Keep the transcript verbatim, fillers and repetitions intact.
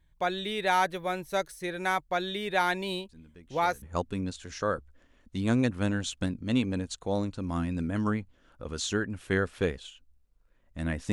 पल्ली राजवंशक सिरनापल्ली रानी वा helping Mister Sharp, the young inventor spent many minutes calling to mind the memory of a certain fair face, and I think